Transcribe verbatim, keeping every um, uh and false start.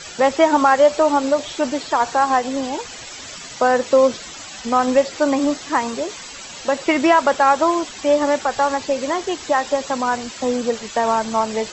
वैसे हमारे तो हम लोग शुद्ध शाकाहारी हैं, पर तो नॉनवेज तो नहीं खाएंगे। बट फिर भी आप बता दो कि हमें पता होना चाहिए ना कि क्या क्या सामान सही मिलता है वहाँ नॉनवेज।